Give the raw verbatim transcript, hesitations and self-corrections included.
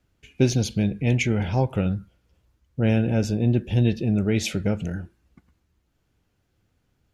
Businessman Andrew Halcron ran as an independent in the race for governor.